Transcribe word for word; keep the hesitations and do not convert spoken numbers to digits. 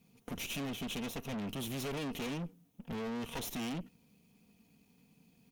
ku czci Najświętszego Sakramentu z wizerunkiem yy, hostii.